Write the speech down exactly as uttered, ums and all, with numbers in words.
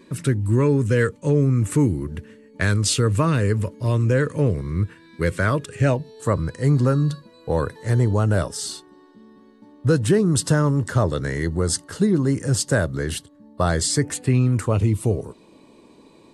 have to grow their own food and survive on their own without help from England or anyone else. The Jamestown colony was clearly established by sixteen twenty-four.